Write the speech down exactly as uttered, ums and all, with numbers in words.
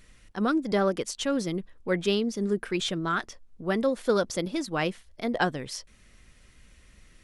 Among the delegates chosen were James and Lucretia Mott, Wendell Phillips and his wife, and others.